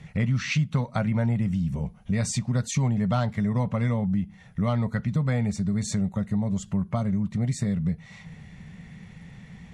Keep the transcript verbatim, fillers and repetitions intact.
è riuscito a rimanere vivo. Le assicurazioni, le banche, l'Europa, le lobby lo hanno capito bene. Se dovessero in qualche modo spolpare le ultime riserve,